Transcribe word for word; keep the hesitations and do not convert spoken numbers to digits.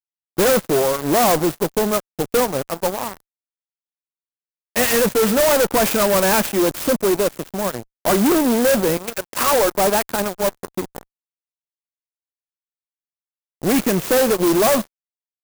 Therefore, love is fulfillment, fulfillment of the law. And, and if there's no other question I want to ask you, it's simply this this morning. Are you living empowered by that kind of love for people? We can say that we love